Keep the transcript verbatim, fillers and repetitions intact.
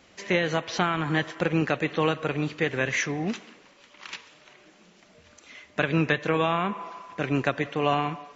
Text je zapsán hned v první kapitole, prvních pět veršů. První Petrova, první kapitola,